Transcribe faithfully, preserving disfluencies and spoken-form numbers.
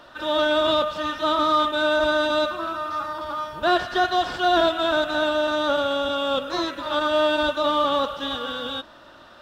Тою чизами, не ще до мене.